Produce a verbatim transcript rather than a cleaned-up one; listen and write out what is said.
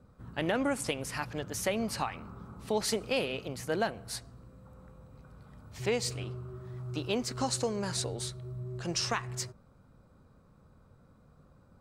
A number of things happen at the same time, forcing air into the lungs. Firstly, the intercostal muscles contract.